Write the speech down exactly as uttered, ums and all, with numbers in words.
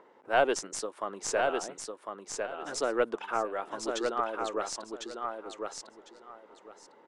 That isn't so funny, said That I. isn't so funny, said I. As I read the paragraph on which his eye was resting, which his eye was resting.